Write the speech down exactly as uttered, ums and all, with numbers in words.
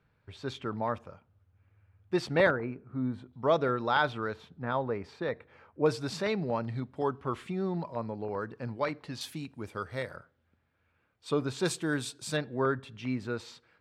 her sister Martha. This Mary, whose brother Lazarus now lay sick, was the same one who poured perfume on the Lord and wiped his feet with her hair. So the sisters sent word to Jesus